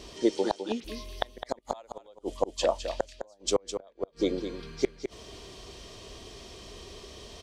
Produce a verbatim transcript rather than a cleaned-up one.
people happy and become part of a local culture. That's what I enjoy about working here.